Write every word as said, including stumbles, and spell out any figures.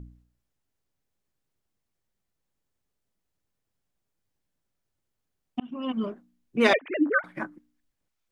Mhm. Yeah. Yeah.